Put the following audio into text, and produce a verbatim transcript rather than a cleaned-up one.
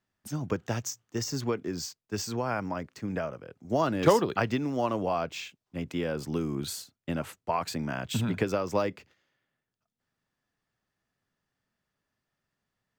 No, but that's this is what is this is why I'm like tuned out of it. One is totally. I didn't want to watch Nate Diaz lose in a boxing match mm-hmm. because I was like,